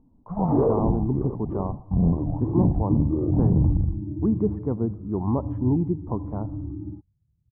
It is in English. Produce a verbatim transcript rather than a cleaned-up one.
Darwin the Pickle Jar. This next one says, we discovered your much needed podcast